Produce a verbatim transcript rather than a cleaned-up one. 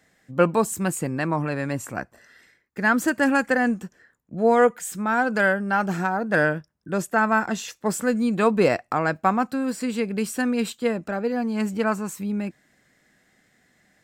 Blbost jsme si nemohli vymyslet. K nám se tehle trend work smarter, not harder dostává až v poslední době, ale pamatuju si, že když jsem ještě pravidelně jezdila za svými